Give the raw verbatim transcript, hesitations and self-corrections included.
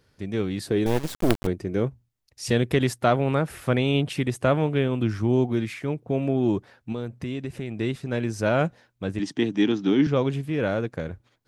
Entendeu? Isso aí não é desculpa, entendeu? Sendo que eles estavam na frente, eles estavam ganhando o jogo, eles tinham como manter, defender e finalizar, mas eles perderam os dois jogos de virada, cara.